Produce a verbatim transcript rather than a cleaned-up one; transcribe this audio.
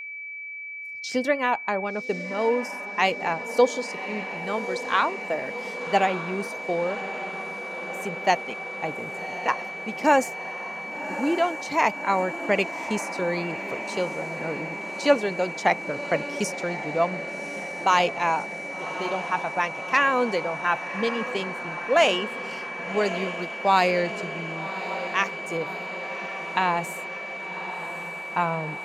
Children are, are one of the most I, uh, social security numbers out there that are used for synthetic identity theft because we don't check our credit history for children, or children don't check their credit history. You don't buy, uh, they don't have a bank account, they don't have many things in place where you're required to be active as um,